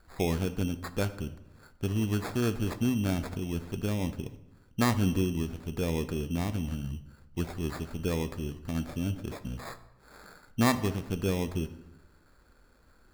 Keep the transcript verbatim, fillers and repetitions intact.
for it had been expected that he would serve his new master with fidelity, not indeed with the fidelity of Nottingham, which was the fidelity of conscientiousness, not with the fidelity